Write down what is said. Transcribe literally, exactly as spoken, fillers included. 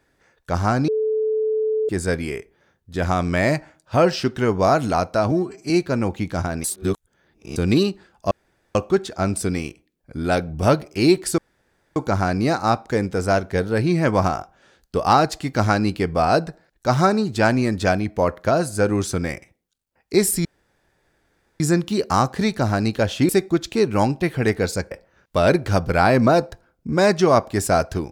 कहानी के जरिए, जहां मैं हर शुक्रवार लाता हूं एक अनोखी कहानी, सुनी और कुछ अनसुनी। लगभग एक सौ कहानियां आपका इंतजार कर रही हैं वहां। तो आज की कहानी के बाद कहानी जानी अनजानी पॉडकास्ट जरूर सुने। इस सीजन की आखिरी कहानी का शीर्षक कुछ के रोंगटे खड़े कर सके, पर घबराए मत, मैं जो आपके साथ हूं।